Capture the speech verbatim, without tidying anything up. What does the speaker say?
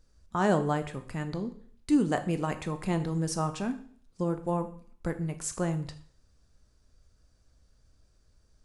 "I'll light your candle. Do let me light your candle, Miss Archer," Lord Warburton exclaimed.